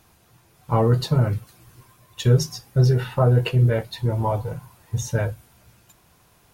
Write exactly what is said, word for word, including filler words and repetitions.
“I'll return, just as your father came back to your mother,” he said.